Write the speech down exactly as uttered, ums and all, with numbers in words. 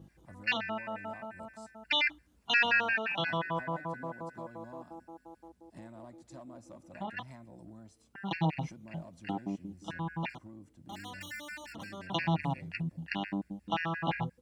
are very boring outlooks. I like to know what's going on, and I like to tell myself that I can handle the worst should my observations prove to be uh, favorable.